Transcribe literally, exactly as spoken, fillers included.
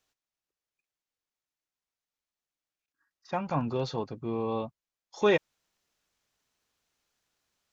香港歌手的歌会